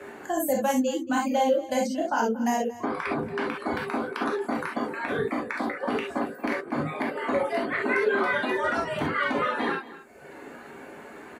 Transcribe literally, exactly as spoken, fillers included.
సిబ్బంది, మహిళలు, ప్రజలు పాల్గొన్నారు.